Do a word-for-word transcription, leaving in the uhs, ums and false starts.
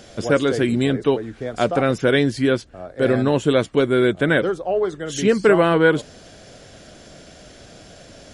hacerle seguimiento a transferencias, pero no se las puede detener. Siempre va a haber